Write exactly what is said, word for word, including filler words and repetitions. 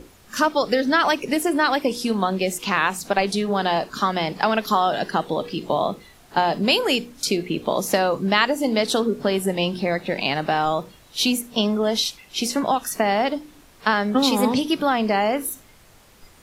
couple, there's not like, this is not like a humongous cast, but I do want to comment, I want to call out a couple of people, uh, mainly two people. So Madison Mitchell, who plays the main character, Annabelle, she's English, she's from Oxford, um, she's in Peaky Blinders.